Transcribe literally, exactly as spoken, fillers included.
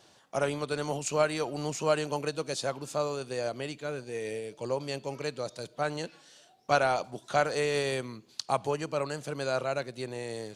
Ahora mismo tenemos usuario, un usuario en concreto que se ha cruzado desde América, desde Colombia en concreto hasta España, para buscar eh, apoyo para una enfermedad rara que tiene